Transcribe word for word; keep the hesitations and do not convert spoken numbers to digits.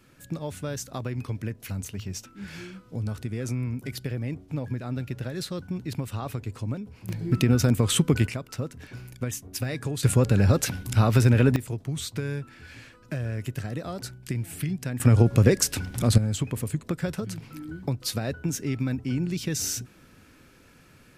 aufweist, aber eben komplett pflanzlich ist. Mhm. Und nach diversen Experimenten, auch mit anderen Getreidesorten, ist man auf Hafer gekommen, mhm. mit dem das einfach super geklappt hat, weil es zwei große Vorteile hat. Hafer ist eine relativ robuste äh, Getreideart, die in vielen Teilen von Europa wächst, also eine super Verfügbarkeit hat. Mhm. Und zweitens eben ein ähnliches